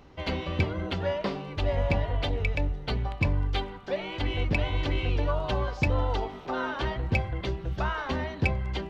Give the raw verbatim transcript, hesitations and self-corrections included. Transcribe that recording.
Baby, baby, you're so fine, fine.